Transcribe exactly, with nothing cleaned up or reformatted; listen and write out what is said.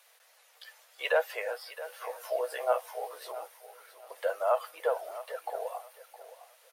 Jeder Vers wird vom Vorsänger vorgesungen und danach wiederholt der Chor.